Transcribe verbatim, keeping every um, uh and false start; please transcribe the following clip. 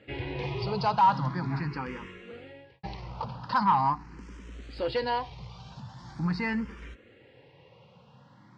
顺便教大家怎么变无限交易啊！看好哦。首先呢，我们先